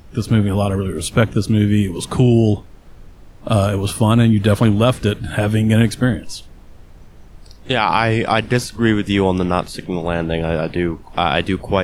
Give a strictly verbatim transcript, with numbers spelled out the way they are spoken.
this movie a lot. I really respect this movie. It was cool. Uh, it was fun, and you definitely left it having an experience. Yeah, I, I disagree with you on the not sticking the landing. I, I do I do quite